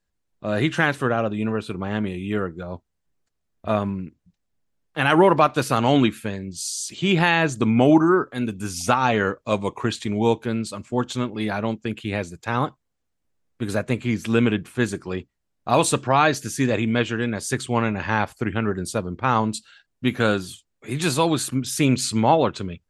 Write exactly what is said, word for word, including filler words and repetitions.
Uh, he transferred out of the University of Miami a year ago. Um, and I wrote about this on OnlyFins. He has the motor and the desire of a Christian Wilkins. Unfortunately, I don't think he has the talent because I think he's limited physically. I was surprised to see that he measured in at six one and a half, three hundred seven pounds, because he just always seems smaller to me.